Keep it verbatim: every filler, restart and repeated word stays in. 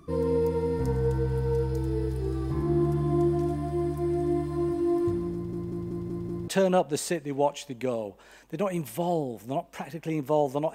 Turn up, they sit, they watch, they go. They're not involved, they're not practically involved, they're not